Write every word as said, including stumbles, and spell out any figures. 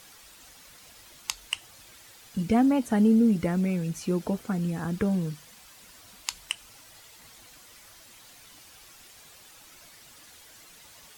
Ìdá mẹ́ta nínú ìdá mẹ́rin tí ọgọ́fà ní àádọ́rùn-ún.